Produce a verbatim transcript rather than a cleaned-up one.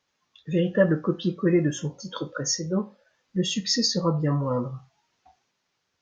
Véritable copié-collé de son titre précédent, le succès sera bien moindre.